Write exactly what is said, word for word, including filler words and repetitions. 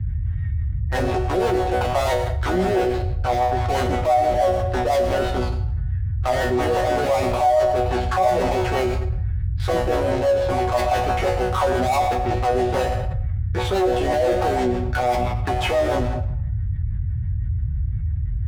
And it's really took about two years uh, before we finally had the diagnosis of the real underlying cause of this problem, which was something in medicine we call hypertrophic cardiomyopathy, but is that it's sort of genetically um, determined